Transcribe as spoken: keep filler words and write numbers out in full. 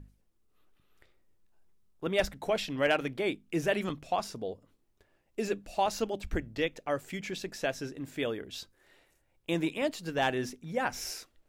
Let me ask a question right out of the gate. Is that even possible? Is it possible to predict our future successes and failures? And the answer to that is yes.